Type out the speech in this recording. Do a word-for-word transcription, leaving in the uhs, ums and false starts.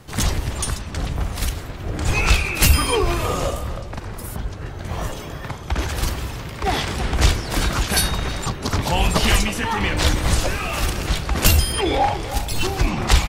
本気を見せてみろ。